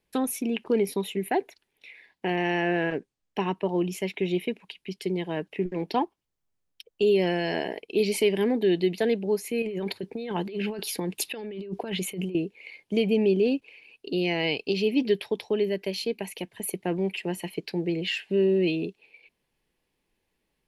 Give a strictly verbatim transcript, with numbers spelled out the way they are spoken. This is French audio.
sans silicone et sans sulfate, euh, par rapport au lissage que j'ai fait pour qu'ils puissent tenir euh, plus longtemps. Et, euh, et j'essaie vraiment de, de bien les brosser, les entretenir. Alors, dès que je vois qu'ils sont un petit peu emmêlés ou quoi, j'essaie de les, de les démêler. Et, euh, et j'évite de trop trop les attacher parce qu'après, c'est pas bon, tu vois, ça fait tomber les cheveux. Et